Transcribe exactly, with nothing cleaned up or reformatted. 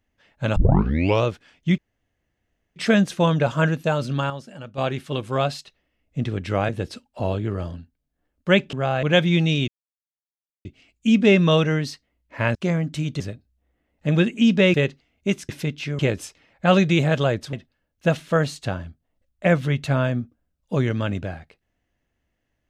and a love. You transformed one hundred thousand miles and a body full of rust into a drive that's all your own. Brake, ride, whatever you need. eBay Motors has guaranteed it. And with eBay Fit, it's fit your kits. L E D headlights the first time, every time, or your money back.